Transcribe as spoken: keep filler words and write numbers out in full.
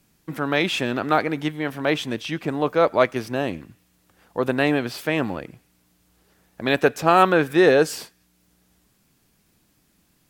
information, I'm not going to give you information that you can look up like his name or the name of his family. I mean, at the time of this,